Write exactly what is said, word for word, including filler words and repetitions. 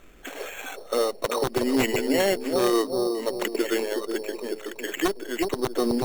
подходы не меняются на протяжении вот этих нескольких лет, и чтобы там